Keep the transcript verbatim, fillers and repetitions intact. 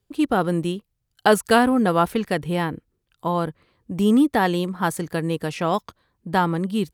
کی پابندی ، اذکار و نوافل کا دھیان اور دینی تعلیم حاصل کرنے کا شوق دامن گیر